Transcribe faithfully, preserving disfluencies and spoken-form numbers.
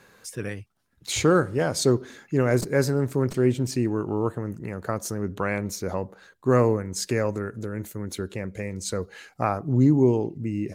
today? Sure. Yeah. So, you know, as, as an influencer agency, we're, we're working with, you know, constantly with brands to help grow and scale their, their influencer campaigns. So uh, we will be